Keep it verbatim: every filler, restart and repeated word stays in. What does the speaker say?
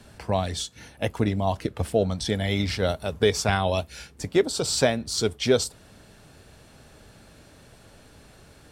price equity market performance in Asia at this hour to give us a sense of just